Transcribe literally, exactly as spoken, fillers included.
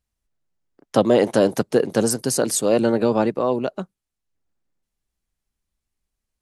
طب ما انت انت بت... انت لازم تسأل سؤال انا اجاوب عليه بقى او لا.